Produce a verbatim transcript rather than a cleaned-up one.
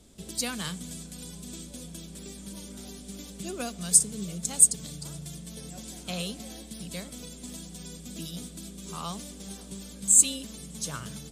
Jonah. Who wrote most of the New Testament? A. Peter. B. Paul. C. John.